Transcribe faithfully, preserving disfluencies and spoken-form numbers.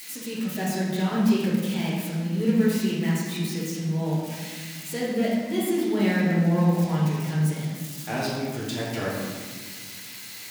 Philosophy professor John Jacob Keg from the University of Massachusetts in Lowell said that this is where the moral quandary comes in. As we protect our